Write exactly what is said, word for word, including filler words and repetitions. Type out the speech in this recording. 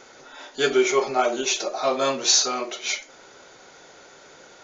e do jornalista Alan dos Santos.